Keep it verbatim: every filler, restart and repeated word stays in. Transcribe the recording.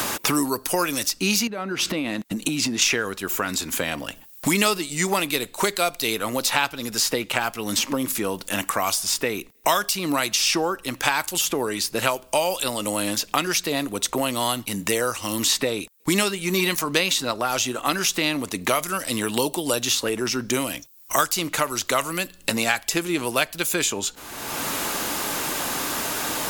through reporting that's easy to understand and easy to share with your friends and family. We know that you want to get a quick update on what's happening at the state capitol in Springfield and across the state. Our team writes short, impactful stories that help all Illinoisans understand what's going on in their home state. We know that you need information that allows you to understand what the governor and your local legislators are doing. Our team covers government and the activity of elected officials